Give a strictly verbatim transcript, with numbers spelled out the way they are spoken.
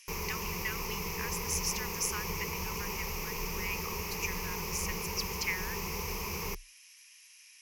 Don't you know me? Asked the sister of the sun, bending over him, running away, almost driven out of his senses with terror.